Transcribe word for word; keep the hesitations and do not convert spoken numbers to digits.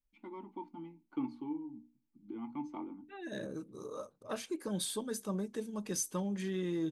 Acho que agora o povo também cansou, deu uma cansada, né? É, acho que cansou, mas também teve uma questão de